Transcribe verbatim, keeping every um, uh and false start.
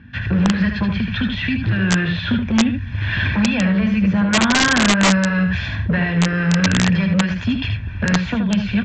Vous vous êtes senti tout de suite euh, soutenu? Oui, euh, les examens, euh, ben, le, le diagnostic euh, sur Bressuire.